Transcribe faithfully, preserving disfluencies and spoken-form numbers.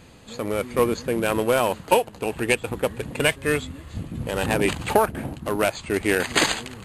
So I'm going to throw this thing down the well. Oh, don't forget to hook up the connectors, and I have a torque arrestor here.